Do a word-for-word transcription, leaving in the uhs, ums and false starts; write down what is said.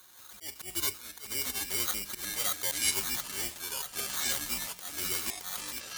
Outubro,